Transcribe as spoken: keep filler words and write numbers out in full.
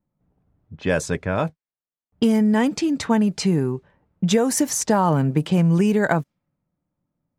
Jessica. In nineteen twenty-two, Joseph Stalin became leader of